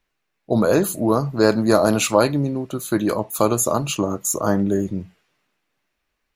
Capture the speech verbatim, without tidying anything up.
Um elf Uhr werden wir eine Schweigeminute für die Opfer des Anschlags einlegen.